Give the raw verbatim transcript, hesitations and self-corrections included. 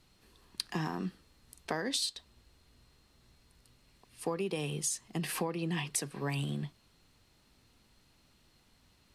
Um, first, forty days and forty nights of rain.